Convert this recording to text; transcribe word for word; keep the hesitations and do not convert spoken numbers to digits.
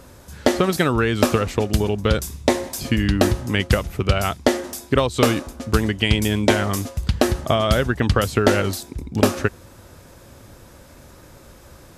So I'm just going to raise the threshold a little bit to make up for that. You could also bring the gain in down. Uh, every compressor has little tricks.